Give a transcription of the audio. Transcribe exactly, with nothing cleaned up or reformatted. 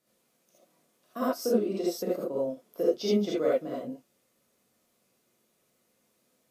Absolutely despicable that gingerbread men